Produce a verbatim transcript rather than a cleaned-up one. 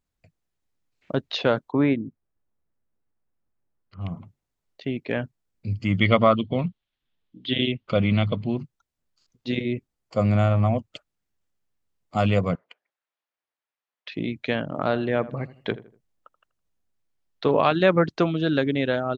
अच्छा, क्वीन। हाँ। ठीक है। दीपिका पादुकोण, जी। करीना कपूर, जी। कंगना रनौत, आलिया भट्ट। ठीक है, आलिया भट्ट। तो आलिया भट्ट तो मुझे लग नहीं रहा है।